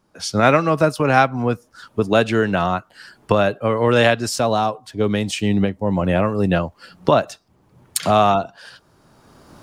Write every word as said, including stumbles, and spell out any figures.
And I don't know if that's what happened with, with Ledger or not, but or, or they had to sell out to go mainstream to make more money. I don't really know. But uh,